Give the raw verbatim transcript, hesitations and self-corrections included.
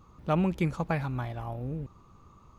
แล้วมึงกินเข้าไปทำไมเรา